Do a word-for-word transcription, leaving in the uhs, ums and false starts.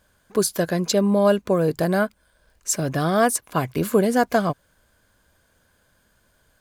पुस्तकांचें मोल पळयतना सदांच फाटीं फुडें जातां हांव.